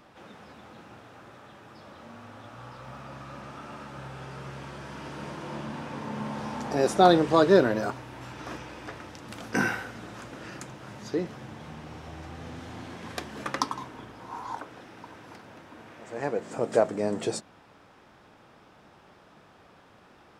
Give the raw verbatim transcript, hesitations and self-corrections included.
And it's not even plugged in right now. See? I have it hooked up again, just